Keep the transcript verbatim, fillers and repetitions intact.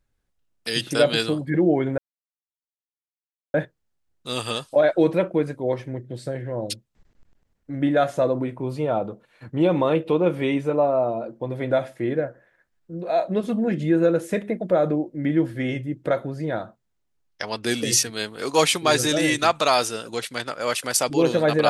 E chega Eita, é a pessoa mesmo. vira o olho, né? Aham. Olha, outra coisa que eu gosto muito no São João, milho assado ou milho cozinhado. Minha mãe, toda vez, ela, quando vem da feira, ah, nos últimos dias, ela sempre tem comprado milho verde para cozinhar. É uma delícia Sempre. mesmo. Eu gosto mais dele na Exatamente. brasa. Eu gosto mais, na- eu acho mais Gosta saboroso mais na